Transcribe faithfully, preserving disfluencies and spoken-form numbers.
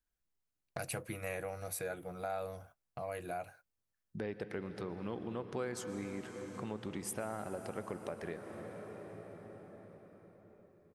A Chapinero, no sé, a algún lado, a bailar. Ve y te pregunto, ¿uno, uno puede subir como turista a la Torre Colpatria?